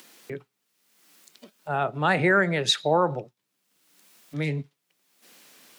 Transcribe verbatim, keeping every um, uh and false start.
Uh, my hearing is horrible. I mean,